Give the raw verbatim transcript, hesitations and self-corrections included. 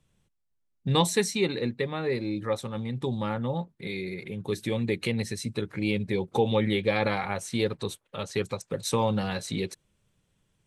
No sé si el, el tema del razonamiento humano eh, en cuestión de qué necesita el cliente o cómo llegar a, a ciertos, a ciertas personas y etcétera,